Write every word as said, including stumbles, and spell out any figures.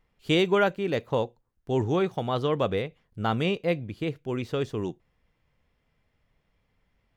সেইগৰাকী লেখক পঢ়ুৱৈ সমাজৰ বাবে নামেই এক বিশেষ পৰিচয় স্বৰূপ